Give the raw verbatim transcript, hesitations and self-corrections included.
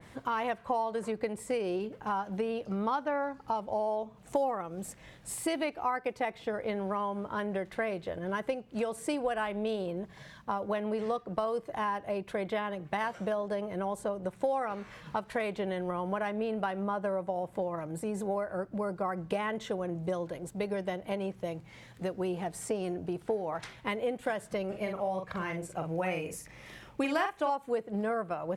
I have called, as you can see, uh, the mother of all forums, civic architecture in Rome under Trajan. And I think you'll see what I mean uh, when we look both at a Trajanic bath building and also the Forum of Trajan in Rome, what I mean by mother of all forums. These were, were gargantuan buildings, bigger than anything that we have seen before, and interesting in all kinds of ways. We left off with Nerva, with